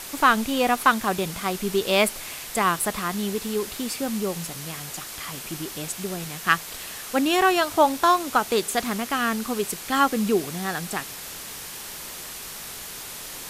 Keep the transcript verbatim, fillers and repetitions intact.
ผู้ฟังที่รับฟังข่าวเด่นไทย พี บี เอส จากสถานีวิทยุที่เชื่อมโยงสัญญาณจากไทย พี บี เอส ด้วยนะคะวันนี้เรายังคงต้องเกาะติดสถานการณ์โควิด สิบเก้า กันอยู่นะคะหลังจาก